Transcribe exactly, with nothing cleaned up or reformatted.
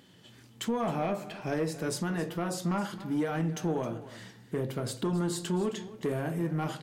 Torhaft heißt, dass man etwas macht wie ein Tor. Wer etwas Dummes tut, der macht